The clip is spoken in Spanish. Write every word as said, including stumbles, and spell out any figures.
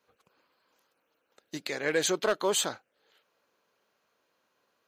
Y querer es otra cosa.